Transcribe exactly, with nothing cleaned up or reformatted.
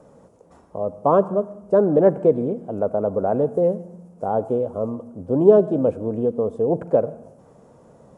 और पाँच वक्त चंद मिनट के लिए अल्लाह ताला बुला लेते हैं ताकि हम दुनिया की मशगूलियतों से उठकर